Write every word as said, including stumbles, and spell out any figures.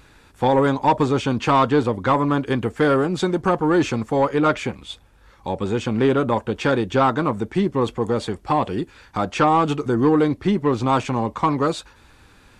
following opposition charges of government interference in the preparation for elections. Opposition leader Doctor Chedi Jagan of the People's Progressive Party had charged the ruling People's National Congress